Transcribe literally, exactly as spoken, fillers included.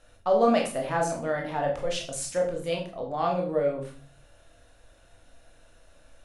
A lummox that hasn't learned how to push a strip of zinc along a groove.